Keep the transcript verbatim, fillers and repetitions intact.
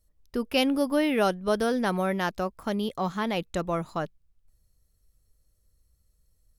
token গগৈৰ ৰদবদল নামৰ নাটকখনি অহা নাট্যবৰ্ষত